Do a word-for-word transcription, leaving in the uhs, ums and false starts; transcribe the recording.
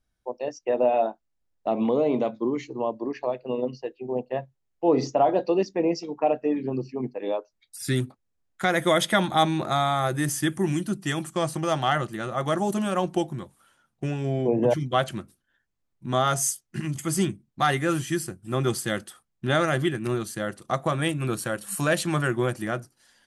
acontece, que é da, da mãe, da bruxa, de uma bruxa lá que eu não lembro certinho como é que é. Pô, estraga toda a experiência que o cara teve vendo o filme, tá ligado? Sim. Cara, é que eu acho que a, a, a D C por muito tempo ficou na sombra da Marvel, tá ligado? Agora voltou a melhorar um pouco, meu. Com o Pois é. último Batman. Mas, tipo assim, ah, Liga da Justiça não deu certo. Mulher Maravilha não deu certo. Aquaman não deu certo. Flash é uma vergonha, tá ligado?